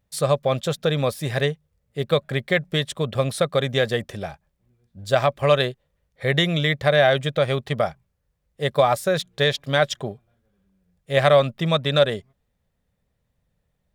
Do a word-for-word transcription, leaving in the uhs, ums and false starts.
ଶହ ପଞ୍ଚସ୍ତରି ମସିହାରେ ଏକ କ୍ରିକେଟ୍ ପିଚ୍‌କୁ ଧ୍ୱଂସ କରିଦିଆଯାଇଥିଲା, ଯାହା ଫଳରେ ହେଡିଂଲିଠାରେ ଆୟୋଜିତ ହେଉଥିବା ଏକ ଆଶେସ୍ ଟେଷ୍ଟ ମ୍ୟାଚ୍‌କୁ ଏହାର ଅନ୍ତିମ ଦିନରେ